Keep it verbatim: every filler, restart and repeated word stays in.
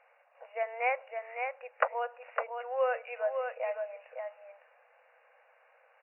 Jeanette, Jeanette, die Brot, die will nur über sich ergehen.